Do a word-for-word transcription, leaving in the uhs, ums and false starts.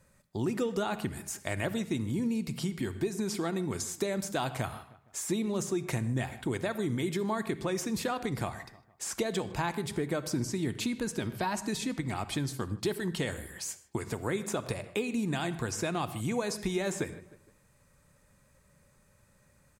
Legal documents and everything you need to keep your business running with Stamps dot com. Seamlessly connect with every major marketplace and shopping cart. Schedule package pickups and see your cheapest and fastest shipping options from different carriers. With rates up to eighty-nine percent off U S P S and